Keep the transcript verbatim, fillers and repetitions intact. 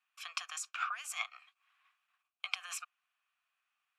into this prison, into this